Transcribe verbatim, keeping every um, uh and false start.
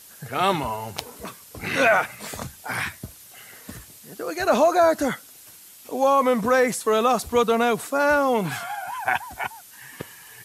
Come on. Do I get a hug, Arthur? A warm embrace for a lost brother now found.